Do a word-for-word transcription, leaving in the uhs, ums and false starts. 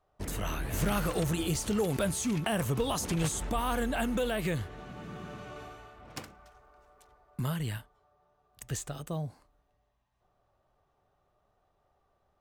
Vragen. Vragen over je eerste loon, pensioen, erven, belastingen, sparen en beleggen. Maar ja, het bestaat al.